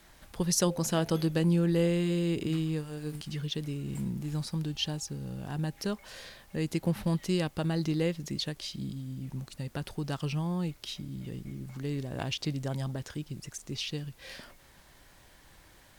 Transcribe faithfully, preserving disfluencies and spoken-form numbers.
professeur au conservatoire de Bagnolet et euh, qui dirigeait des, des ensembles de jazz euh, amateurs, a été confronté à pas mal d'élèves déjà qui, bon, qui n'avaient pas trop d'argent et qui euh, voulaient acheter les dernières batteries, qui disaient que c'était cher.